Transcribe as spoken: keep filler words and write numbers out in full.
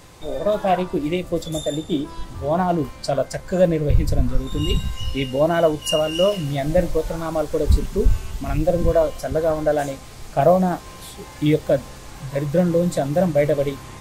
ఒకటో తారీఖు ఇదే పోచమ్మ తల్లికి బోనాలు చాలా చక్కగా నిర్వహించడం జరుగుతుంది. ఈ బోనాల ఉత్సవాల్లో మీ అందరి గోత్రనామాలు కూడా చెప్తూ మనందరం కూడా చల్లగా ఉండాలని, కరోనా ఈ యొక్క దరిద్రంలోంచి అందరం బయటపడి